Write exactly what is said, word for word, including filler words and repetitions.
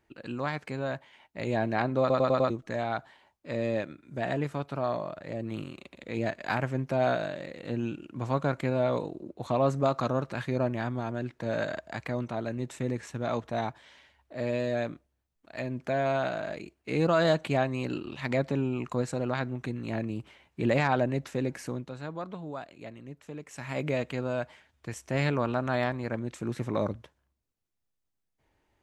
الواحد كده يعني عنده وقت وقت بتاع. بقالي فترة يعني يعني عارف انت، ال- بفكر كده وخلاص بقى قررت اخيرا يا عم، عملت اكونت على نتفليكس بقى وبتاع. آم، انت ايه رأيك يعني الحاجات الكويسة اللي الواحد ممكن يعني يلاقيها على نتفليكس؟ وانت شايف برضه هو يعني نتفليكس حاجة كده تستاهل، ولا انا يعني رميت فلوسي في الارض؟